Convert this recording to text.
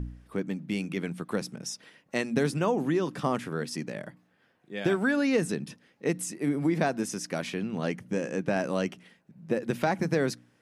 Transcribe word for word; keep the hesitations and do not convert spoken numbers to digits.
equipment being given for Christmas. And there's no real controversy there. Yeah. There really isn't. It's we've had this discussion, like the that like the the fact that there is